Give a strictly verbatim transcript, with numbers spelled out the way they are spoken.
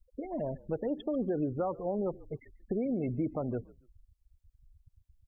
Yeah, but actually the result only of extremely deep understanding.